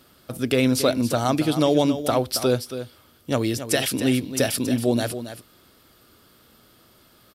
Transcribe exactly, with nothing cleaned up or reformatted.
the game and letting them down, because no one doubts that, you know, he has definitely, definitely won everyone.